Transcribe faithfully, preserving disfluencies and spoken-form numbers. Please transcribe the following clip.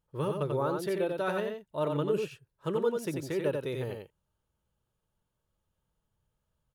वह भगवान से डरता है और मनुष्य हनुमंत सिंह से डरते हैं।